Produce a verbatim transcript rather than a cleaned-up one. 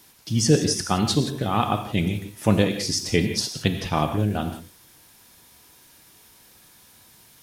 Dieser ist ganz und gar abhängig von der Existenz rentabler Landwirtschaft.